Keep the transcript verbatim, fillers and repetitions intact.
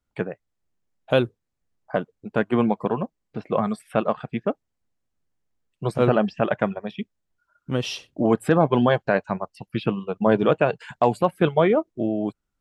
كده. حلو. حلو، انت هتجيب المكرونه تسلقها نص سلقه خفيفه، نص حلو. سلقه مش سلقه كامله، ماشي. ماشي. وتسيبها بالميه بتاعتها، ما تصفيش الميه دلوقتي، او صفي الميه